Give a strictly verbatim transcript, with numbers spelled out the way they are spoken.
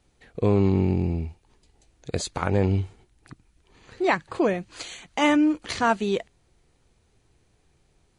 und spannen. Ja, cool. Ähm, Javi,